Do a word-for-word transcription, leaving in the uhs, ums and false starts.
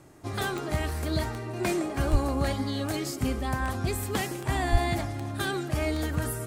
عم اخلق من اول وجديد ع اسمك